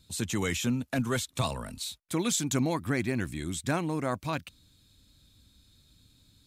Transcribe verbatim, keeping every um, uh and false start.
situation, and risk tolerance. To listen to more great interviews, download our podcast.